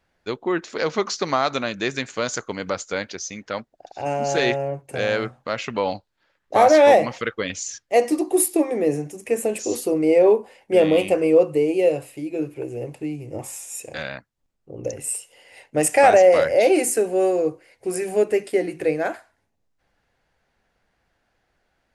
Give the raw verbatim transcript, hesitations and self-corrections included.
Eu curto. Eu fui acostumado, né, desde a infância a comer bastante, assim, então, não sei. Ah, É, eu tá. acho bom. Ah, não, Faço com alguma é. frequência. É tudo costume mesmo, tudo questão de costume. Eu, minha mãe Sim, também odeia fígado, por exemplo, e nossa senhora, é, não desce. Mas, cara, faz é, é parte. isso. Eu vou. Inclusive, vou ter que ir ali treinar.